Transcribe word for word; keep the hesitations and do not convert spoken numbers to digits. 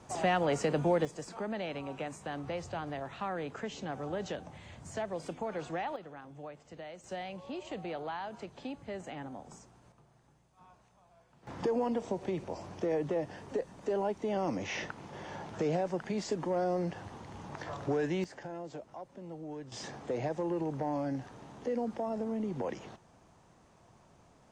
Families say the board is discriminating against them based on their Hare Krishna religion. Several supporters rallied around Voith today, saying he should be allowed to keep his animals. They're wonderful people. They're, they're, they're, they're like the Amish. They have a piece of ground where these cows are up in the woods. They have a little barn. They don't bother anybody.